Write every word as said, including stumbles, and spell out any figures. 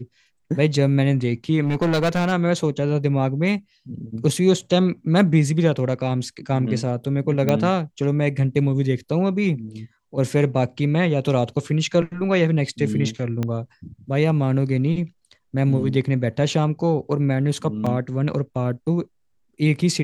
भाई जब मैंने देखी मेरे को लगा था ना, मैं सोचा था दिमाग में हम्म, उसी उस टाइम मैं बिजी भी था थोड़ा काम काम के हम्म, साथ, तो मेरे को लगा था हम्म, चलो मैं एक घंटे मूवी देखता हूँ अभी, हम्म, और फिर बाकी मैं या तो रात को फिनिश कर लूंगा या फिर नेक्स्ट डे फिनिश हम्म, कर लूंगा। भाई आप मानोगे नहीं, मैं मूवी हम्म, देखने बैठा शाम को और मैंने उसका हम्म, पार्ट वन और पार्ट टू एक ही